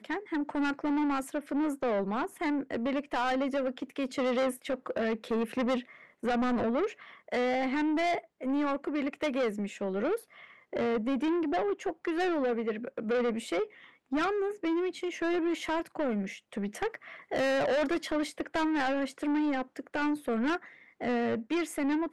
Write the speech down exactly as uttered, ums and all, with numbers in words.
hem konaklama masrafınız da olmaz, hem birlikte ailece vakit geçiririz, çok e, keyifli bir zaman olur, e, hem de New York'u birlikte gezmiş oluruz. E, dediğim gibi o çok güzel olabilir böyle bir şey. Yalnız benim için şöyle bir şart koymuş TÜBİTAK, e, orada çalıştıktan ve araştırmayı yaptıktan sonra e, bir sene